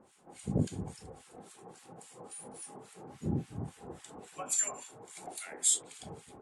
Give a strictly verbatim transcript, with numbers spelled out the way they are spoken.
Let's go. Thanks.